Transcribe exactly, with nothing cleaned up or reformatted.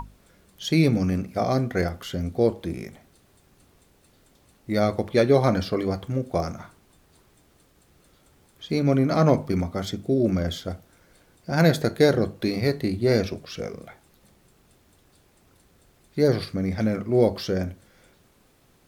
Simonin ja Andreaksen kotiin. Jaakob ja Johannes olivat mukana. Simonin anoppi makasi kuumeessa ja hänestä kerrottiin heti Jeesukselle. Jeesus meni hänen luokseen